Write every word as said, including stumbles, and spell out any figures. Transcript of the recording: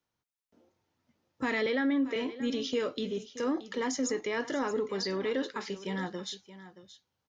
Paralelamente, dirigió y dictó clases de teatro a grupos de obreros aficionados.